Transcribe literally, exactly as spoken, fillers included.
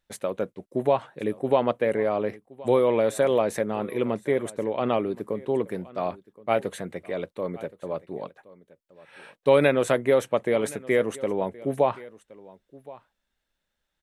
otettu kuva, eli kuvamateriaali, voi olla jo sellaisenaan ilman tiedusteluanalyytikon tulkintaa päätöksentekijälle toimitettava tuote. Toinen osa geospatiaalista tiedustelua on kuva,